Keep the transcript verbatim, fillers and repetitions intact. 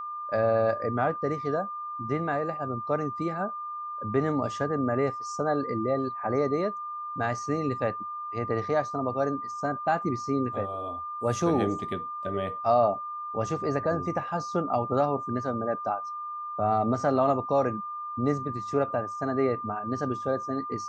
آه، المعيار التاريخي ده، دي المعايير اللي احنا بنقارن فيها بين المؤشرات الماليه في السنه اللي هي الحاليه ديت مع السنين اللي فاتت. هي تاريخيه عشان انا بقارن السنه بتاعتي بالسنين اللي فاتت، اه واشوف فهمت كده تمام. اه واشوف اذا كان في مم. تحسن او تدهور في النسب الماليه بتاعتي. فمثلا لو انا بقارن نسبه السيوله بتاعت السنه ديت مع نسب السيوله السنه